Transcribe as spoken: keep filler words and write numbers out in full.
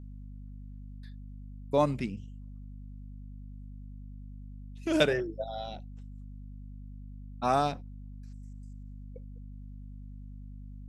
कौन थी? अरे यार। हाँ।